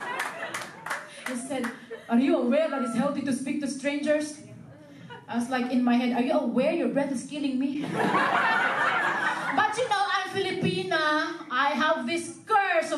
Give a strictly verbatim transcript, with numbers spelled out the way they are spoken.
He said, "Are you aware that it's healthy to speak to strangers?" I was like in my head, "Are you aware your breath is killing me?" But you know, I'm Filipina. I have this curse of